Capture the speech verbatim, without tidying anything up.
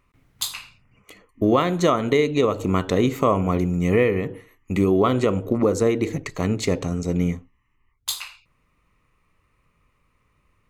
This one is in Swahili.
Uwanja wa ndege wa kimataifa wa Mwalimu Nyerere ndio uwanja mkubwa zaidi katika nchi ya Tanzania.